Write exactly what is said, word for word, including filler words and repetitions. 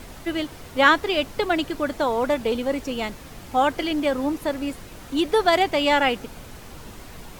ഒടുവിൽ രാത്രി എട്ട് മണിക്ക് കൊടുത്ത ഓർഡർ ഡെലിവറി ചെയ്യാൻ ഹോട്ടലിന്റെ റൂം സർവീസ് ഇതുവരെ തയ്യാറായിട്ടില്ല.